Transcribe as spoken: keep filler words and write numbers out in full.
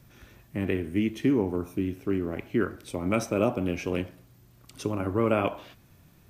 and a V two over V three right here. So I messed that up initially. So when I wrote out